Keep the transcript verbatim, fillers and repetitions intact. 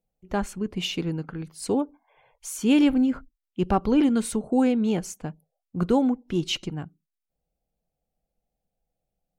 Таз вытащили на крыльцо, сели в них и поплыли на сухое место, к дому Печкина.